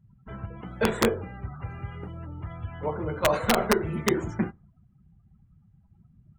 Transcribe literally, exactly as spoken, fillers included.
Welcome to Call Out Reviews.